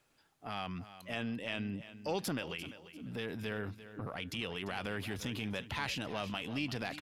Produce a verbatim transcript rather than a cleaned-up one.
Um, and and ultimately, they're, they're, or ideally rather, you're thinking that passionate love might lead to that